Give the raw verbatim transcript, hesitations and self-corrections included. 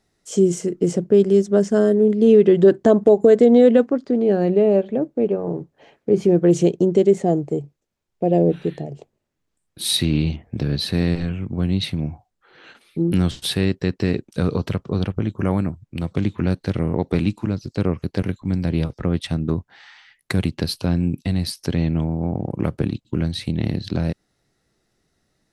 Sí, es- esa peli es basada en un libro. Yo tampoco he tenido la oportunidad de leerlo, pero, pero sí me parece interesante para ver qué tal. Sí, debe ser buenísimo. Mm. No sé, te, te- o- otra, otra película, bueno, una película de terror o películas de terror que te recomendaría aprovechando que ahorita está en, en estreno la película en cine es la de